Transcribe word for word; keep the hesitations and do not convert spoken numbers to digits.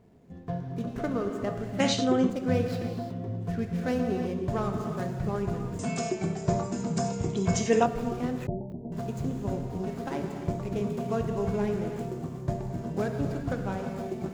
It promotes their professional integration through training and grants for employment. In developing countries, it's involved in the fight against avoidable blindness, working to provide